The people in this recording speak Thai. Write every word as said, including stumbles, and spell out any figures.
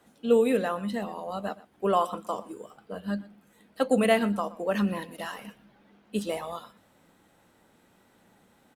รู้อยู่แล้วไม่ใช่หรอว่าแบบกูรอคำตอบอยู่อะแล้วถ้าถ้ากูไม่ได้คำตอบกูก็ทำงานไม่ได้อะอีกแล้วอะ